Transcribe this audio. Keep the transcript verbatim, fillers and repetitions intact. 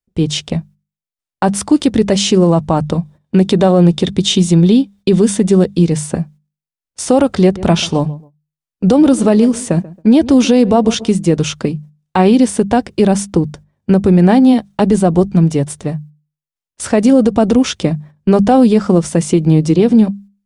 печки. От скуки притащила лопату, накидала на кирпичи земли и высадила ирисы. Сорок лет прошло. Дом развалился, нет уже и бабушки с дедушкой, а ирисы так и растут, напоминание о беззаботном детстве. Сходила до подружки, но та уехала в соседнюю деревню